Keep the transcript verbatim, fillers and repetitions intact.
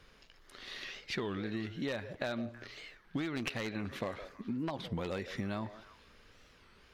Sure, Lydia. Yeah, um, we were in Caden for most of my life, you know.